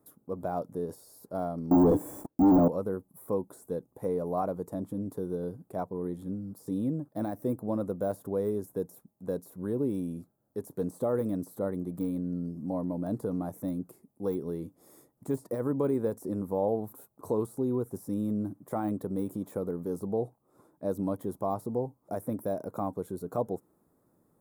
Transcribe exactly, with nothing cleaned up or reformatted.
about this um, with, you know, other folks that pay a lot of attention to the Capital Region scene. And I think one of the best ways that's that's really, it's been starting and starting to gain more momentum, I think, lately. Just everybody that's involved closely with the scene, trying to make each other visible as much as possible. I think that accomplishes a couple.